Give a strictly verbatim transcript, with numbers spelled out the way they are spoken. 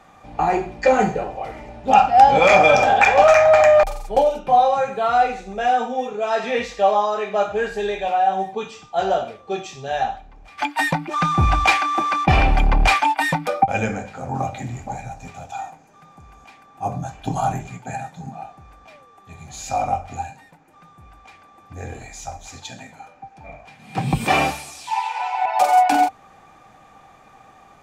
I can't avoid full power guys, मैं हूँ राजेश कला और एक बार फिर से लेकर आया हूँ कुछ अलग, कुछ नया। पहले मैं करुणा के लिए पहरा देता था, अब मैं तुम्हारे लिए पहरा दूंगा, लेकिन सारा प्लान मेरे हिसाब से चलेगा।